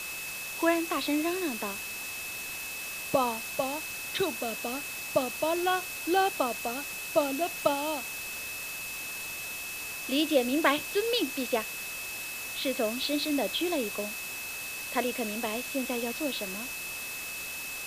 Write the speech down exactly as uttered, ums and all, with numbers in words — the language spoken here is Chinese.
忽然大声嚷嚷道：“粑粑，臭粑粑，粑粑拉拉粑粑，粑了粑！”理解明白，遵命，陛下。侍从深深地鞠了一躬，他立刻明白现在要做什么。